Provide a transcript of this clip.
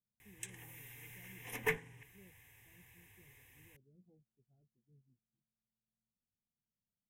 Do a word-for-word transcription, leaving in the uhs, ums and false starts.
人口普查指定地区。